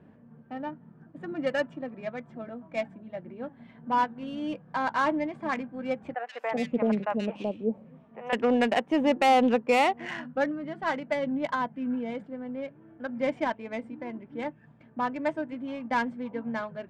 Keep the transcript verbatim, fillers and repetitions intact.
है ना? वैसे मुझे तो अच्छी लग रही है, बट छोड़ो कैसी भी लग रही हो। बाकी अ, आज मैंने साड़ी पूरी अच्छी तरह से पहन रखी है, मतलब ये नट उन्नट अच्छे से पहन रखे है, बट मुझे साड़ी पहननी आती नहीं है, इसलिए मैंने मतलब जैसी आती है वैसी पहन रखी है। बाकी मैं सोची थी एक डांस वीडियो बनाऊं करके,